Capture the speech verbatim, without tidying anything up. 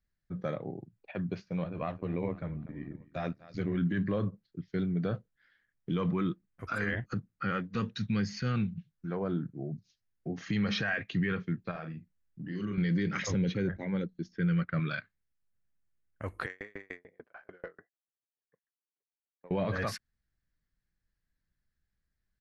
انت لو تحب ستين هتبقى عارفه، اللي هو كان بي- بتاع زير ويل بي بلاد الفيلم ده، اللي هو بيقول I, اوكي. I adopted my son، اللي هو ال... و- وفي مشاعر كبيرة في البتاع دي. بيقولوا إن دي أحسن مشاهد اوكي. اتعملت في السينما كاملة يعني. اوكي، ده حلو قوي. هو أكتر